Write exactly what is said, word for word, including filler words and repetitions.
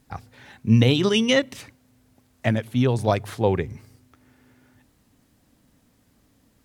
Nailing it, and it feels like floating.